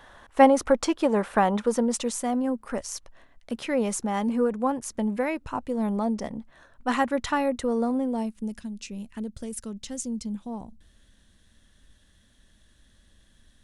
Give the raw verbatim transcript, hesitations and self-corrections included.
Fanny's particular friend was a Mister Samuel Crisp, a curious man who had once been very popular in London, but had retired to a lonely life in the country at a place called Chesington Hall.